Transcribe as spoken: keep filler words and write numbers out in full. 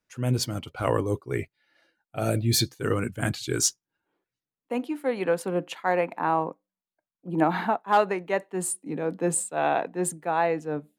tremendous amount of power locally uh, and use it to their own advantages. Thank you for, you know, sort of charting out, you know, how, how they get this, you know, this uh, this guise of